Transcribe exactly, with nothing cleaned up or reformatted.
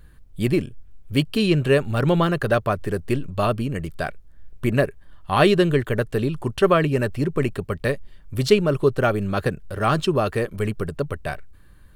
இதில் விக்கி என்ற மர்மமான கதாபாத்திரத்தில் பாபி நடித்தார், பின்னர் ஆயுதங்கள் கடத்தலில் குற்றவாளி என தீர்ப்பளிக்கப்பட்ட விஜய் மல்ஹோத்ராவின் மகன் ராஜுவாக வெளிப்படுத்தப்பட்டார்.